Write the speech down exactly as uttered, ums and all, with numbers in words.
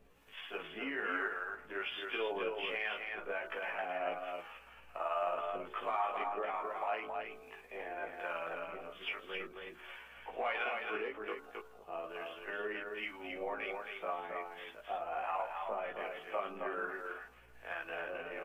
severe, there's still a chance that that could have uh, some cloudy ground light, and uh, you know, certainly quite unpredictable. Uh, there's very few warning signs uh, outside of thunder and uh, you know,